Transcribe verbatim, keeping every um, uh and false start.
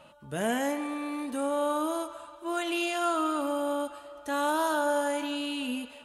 Bando voglio